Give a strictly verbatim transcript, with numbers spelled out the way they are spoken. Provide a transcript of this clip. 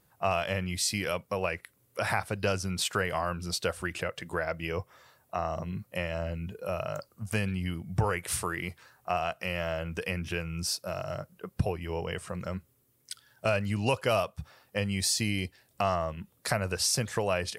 uh, and you see a, a, like a half a dozen stray arms and stuff reach out to grab you. Um, and uh, then you break free uh, and the engines uh, pull you away from them. Uh, and you look up and you see um, kind of the centralized